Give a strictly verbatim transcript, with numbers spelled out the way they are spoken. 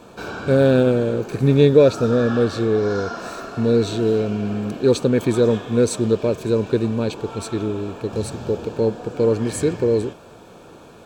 uh, porque ninguém gosta, não é? Mas, uh, mas um, eles também fizeram, na segunda parte, fizeram um bocadinho mais para conseguir, para, conseguir, para, para, para os merecer, para os,